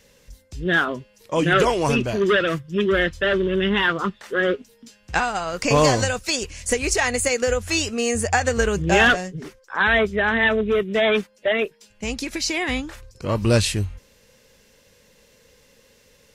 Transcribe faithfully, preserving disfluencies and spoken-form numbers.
No. Oh, you no, don't want him back? Too little. He wears seven and a half. I'm straight. Oh, okay. Oh. You got little feet. So you're trying to say little feet means other little... Yep. Uh, All right, y'all have a good day. Thanks. Thank you for sharing. God bless you.